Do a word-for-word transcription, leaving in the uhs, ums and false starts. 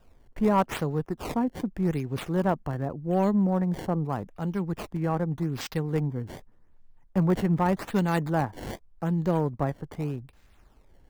piazza with its sights of beauty was lit up by that warm morning sunlight under which the autumn dew still lingers, and which invites to an idlesse, undulled by fatigue.